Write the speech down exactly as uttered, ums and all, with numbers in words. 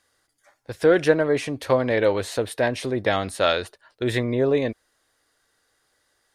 The third-generation Tornado was substantially downsized, losing nearly an